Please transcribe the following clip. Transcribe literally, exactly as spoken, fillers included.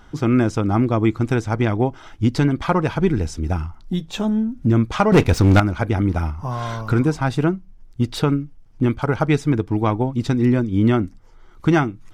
선언에서 남과 북이 컨트롤에서 합의하고 이천 년 팔월에 합의를 했습니다. 이천 년 팔월에 개성단을 합의합니다. 아. 그런데 사실은 이천 년 팔월 합의했음에도 불구하고 이천일 년, 이 년 그냥